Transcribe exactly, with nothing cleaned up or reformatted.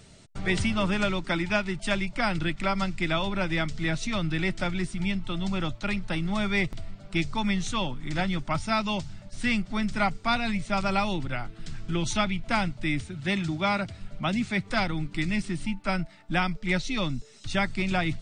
Vecinos de la localidad de Chalicán reclaman que la obra de ampliación del establecimiento número treinta y nueve, que comenzó el año pasado, se encuentra paralizada la obra. Los habitantes del lugar manifestaron que necesitan la ampliación, ya que en la